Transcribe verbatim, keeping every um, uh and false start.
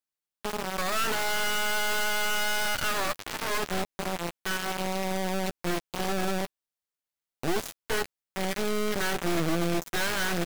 مستكبرين به سامرا